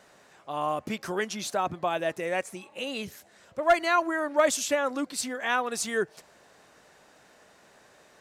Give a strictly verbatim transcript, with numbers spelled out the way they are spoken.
Uh, Pete Caringi stopping by that day. That's the eighth. But right now we're in Reisterstown. Lucas here. Alan is here.